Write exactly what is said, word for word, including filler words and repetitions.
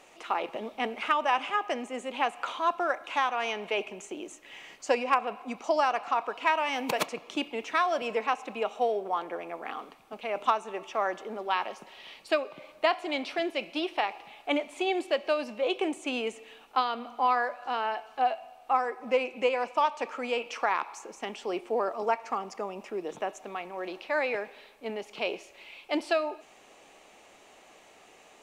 type. And, and how that happens is it has copper cation vacancies. So you, have a, you pull out a copper cation, but to keep neutrality, there has to be a hole wandering around, okay, a positive charge in the lattice. So that's an intrinsic defect, and it seems that those vacancies um, are, uh, uh, are they, they are thought to create traps, essentially, for electrons going through this. That's the minority carrier in this case. And so